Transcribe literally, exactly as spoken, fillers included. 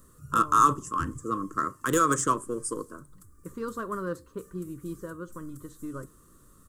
Uh, I'll be fine, because I'm a pro. I do have a short four sword, though. It feels like one of those kit PvP servers when you just do, like,